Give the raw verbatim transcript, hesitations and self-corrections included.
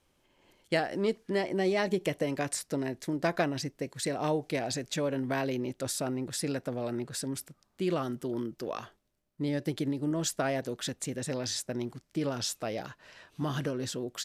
Ja nyt näin jälkikäteen katsottuna, että sun takana sitten, kun siellä aukeaa se Jordan Valley, niin tuossa on niin kuin sillä tavalla niin kuin semmoista tilan tuntua. Niin jotenkin niin kuin nostaa ajatukset siitä sellaisesta niin kuin tilasta ja mahdollisuuksista.